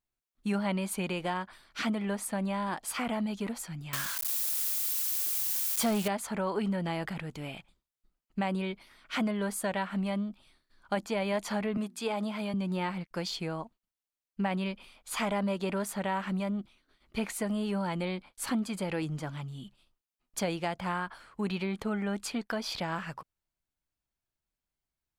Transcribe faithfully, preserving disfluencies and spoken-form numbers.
요한의 세례가 하늘로서냐 사람에게로서냐. 저희가 서로 의논하여 가로되 만일 하늘로서라 하면 어찌하여 저를 믿지 아니하였느냐 할 것이요 만일 사람에게로서라 하면 백성이 요한을 선지자로 인정하니 저희가 다 우리를 돌로 칠 것이라 하고